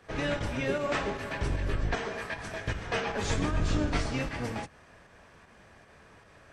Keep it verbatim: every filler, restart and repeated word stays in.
give you as much as you can.